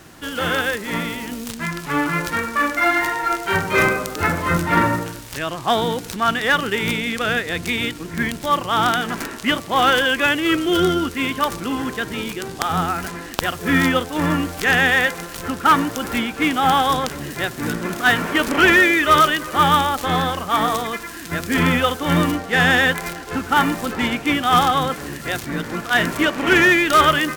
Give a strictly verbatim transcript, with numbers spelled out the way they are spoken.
Der Hauptmann, er lebe, er geht und kühn voran. Wir folgen ihm mutig auf blutiger Siegesbahn. Er führt uns jetzt zu Kampf und Sieg hinaus. Er führt uns ein, wir Brüder, ins Vaterhaus. Er führt uns jetzt zu Kampf und Sieg hinaus. Er führt uns ein, wir Brüder, ins